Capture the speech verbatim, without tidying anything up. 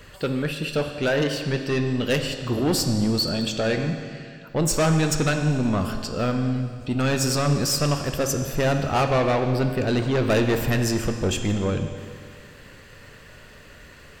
Dann möchte ich doch gleich mit den recht großen News einsteigen. Und zwar haben wir uns Gedanken gemacht. Ähm, die neue Saison ist zwar noch etwas entfernt, aber warum sind wir alle hier? Weil wir Fantasy Football spielen wollen.